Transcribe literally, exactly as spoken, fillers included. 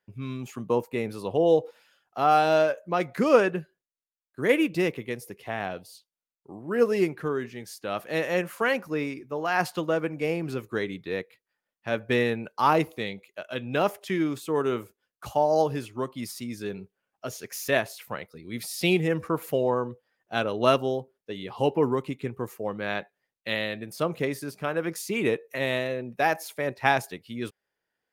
hmms from both games as a whole. Uh, my good, Grady Dick against the Cavs. Really encouraging stuff. And, and frankly, the last eleven games of Grady Dick have been, I think, enough to sort of call his rookie season a success, frankly. We've seen him perform at a level that you hope a rookie can perform at, and in some cases kind of exceed it. And that's fantastic. He is